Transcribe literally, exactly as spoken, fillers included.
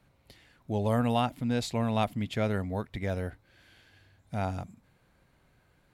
we'll learn a lot from this, learn a lot from each other, and work together uh,